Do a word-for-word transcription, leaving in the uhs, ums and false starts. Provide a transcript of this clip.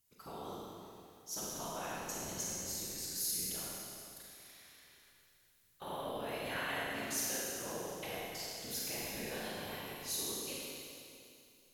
som påvirker tendensen til psykisk sygdom. Og jeg er vildt spændt på, at du skal høre den her episode igen.